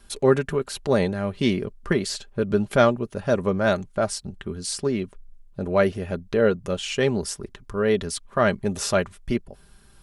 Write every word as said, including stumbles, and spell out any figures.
ordered to explain how he, a priest, had been found with the head of a man fastened to his sleeve, and why he had dared thus shamelessly to parade his crime in the sight of people.